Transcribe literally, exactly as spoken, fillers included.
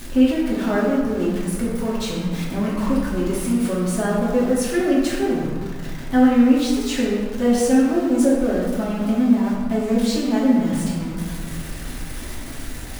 Peter could hardly believe his good fortune, and went quickly to see for himself if it was really true. And when he reached the tree, there suddenly was a bird flying in and out as if she had a nest in it.